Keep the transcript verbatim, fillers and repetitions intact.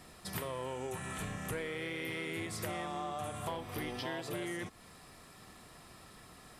flow. Praise Him, all creatures here.